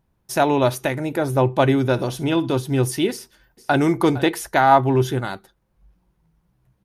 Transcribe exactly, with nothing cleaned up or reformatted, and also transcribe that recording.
Cèl·lules tècniques del període dos mil a dos mil sis en un context que ha evolucionat.